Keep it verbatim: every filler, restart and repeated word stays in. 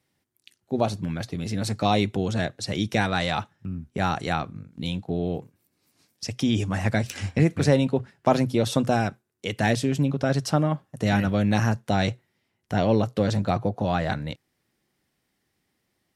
kuvasit mun mielestä hyvin. Siinä on se kaipuu, se, se ikävä ja, mm. ja, ja niin kuin se kiihma ja kaikki. Ja sitten kun se ei, niin kuin, varsinkin jos on tämä etäisyys, niin kuin taisit sanoa, että ei aina voi nähdä tai, tai olla toisen kanssa koko ajan, niin